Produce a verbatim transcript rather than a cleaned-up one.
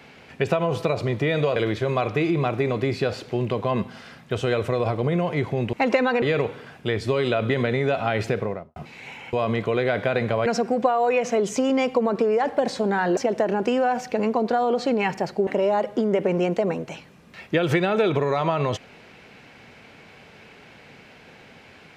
Estamos transmitiendo a Televisión Martí y martí noticias punto com. Yo soy Alfredo Jacomino y junto al tema que les doy la bienvenida a este programa. A mi colega Karen Caballero. Nos ocupa hoy es el cine como actividad personal y alternativas que han encontrado los cineastas para crear independientemente. Y al final del programa nos